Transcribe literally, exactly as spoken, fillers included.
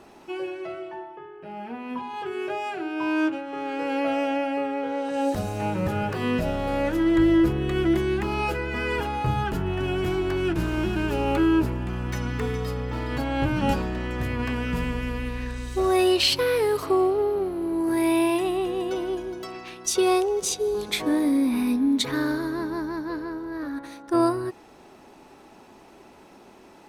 为山护卫，卷起春潮。